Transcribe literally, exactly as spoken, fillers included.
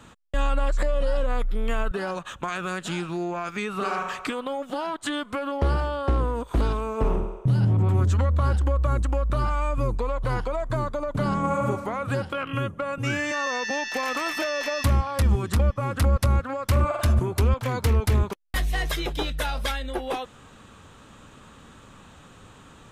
Na xererequinha dela, mas antes vou avisar que eu não vou te perdoar. Vou te botar, te botar, te botar, vou colocar, colocar, colocar. Vou fazer tremer perninha logo quando cê gozar. E vou te botar, te botar, te botar, vou colocar, colocar. Essa chiquica vai no alto.